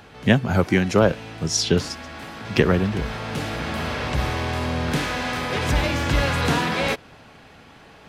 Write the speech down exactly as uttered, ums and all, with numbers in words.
yeah, I hope you enjoy it. Let's just get right into it.